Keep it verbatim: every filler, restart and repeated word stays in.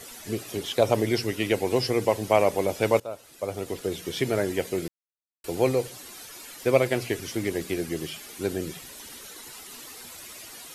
Φυσικά θα μιλήσουμε και για ποδόσφαιρο. Υπάρχουν πάρα πολλά θέματα. Παναθηναϊκός παίζει και σήμερα, γι' αυτό είναι το Βόλο. Δεν παρακάνεις και Χριστούγεννα, κύριε Διονύση. Δεν είναι.